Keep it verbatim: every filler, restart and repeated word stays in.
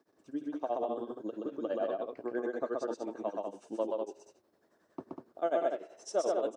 three-column liquid layout. We're going to cover something called float. All right, so let's